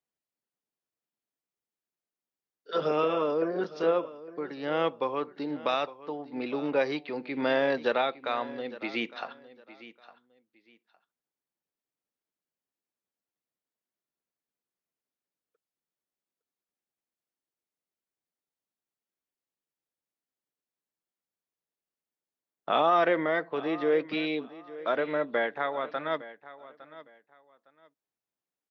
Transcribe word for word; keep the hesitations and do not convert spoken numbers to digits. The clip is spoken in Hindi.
हाँ, ये सब बढ़िया। बहुत दिन बाद तो मिलूंगा ही, क्योंकि मैं जरा काम में बिजी था। हाँ, अरे मैं खुद ही जो है कि अरे मैं बैठा हुआ था ना।